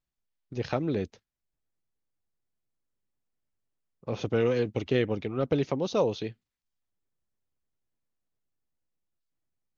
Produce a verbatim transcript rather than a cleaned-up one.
de Hamlet. O sea, pero eh, ¿por qué? ¿Porque en una peli famosa o sí?